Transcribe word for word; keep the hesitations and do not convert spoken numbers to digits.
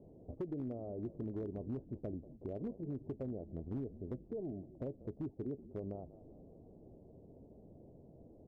Особенно, если мы говорим о внешней политике. А внутренней все понятно. Внешне. Зачем тратить такие средства на